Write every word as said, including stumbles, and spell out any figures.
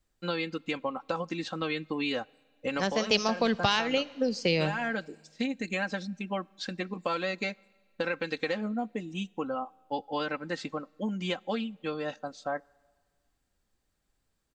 usando bien tu tiempo, no estás utilizando bien tu vida. Eh, no Nos podés sentimos estar culpables descansando. inclusive. Claro, te- sí, te quieren hacer sentir, cul- sentir culpable de que de repente querés ver una película o, o de repente decís, bueno, un día, hoy yo voy a descansar